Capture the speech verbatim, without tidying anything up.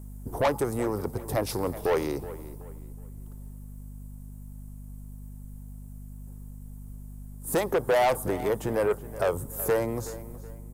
point of view of the potential employee. Think about the Internet of, of Things